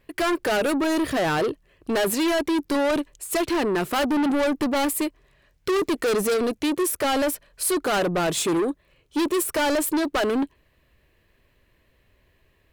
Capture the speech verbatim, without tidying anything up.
کانٛہہ کارٕبٲرۍ خیال نظریٲتی طور سٮ۪ٹھاہ نفع دِنہٕ وول تہِ باسہِ توتہِ کٔرۍزیٚو نہٕ تیٖتِس کالس سُہ کارٕبار شروٗع ییٖتِس کالس نہٕ پنُن